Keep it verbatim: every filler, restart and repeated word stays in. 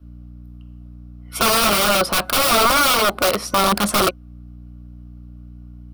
Si ninguno lo sacó, pues nunca salió.